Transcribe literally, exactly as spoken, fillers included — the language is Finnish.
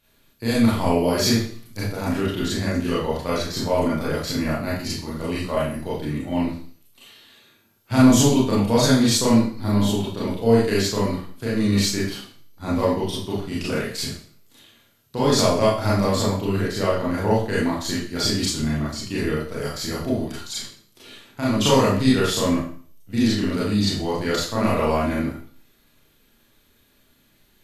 En haluaisi, että hän ryhtyisi henkilökohtaiseksi valmentajakseni ja näkisi, kuinka likainen kotini on. Hän on suututtanut vasemmiston, hän on suututtanut oikeiston, feministit, häntä on kutsuttu Hitleriksi. Toisaalta häntä on sanottu yhdeksi aikamme rohkeimmaksi ja sivistyneimmäksi kirjoittajaksi ja puhujaksi. Hän on Jordan Peterson, viisikymmentäviisivuotias kanadalainen